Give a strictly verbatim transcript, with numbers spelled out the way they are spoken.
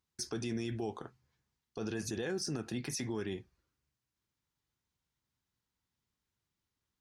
господина Ибока, подразделяются на три категории.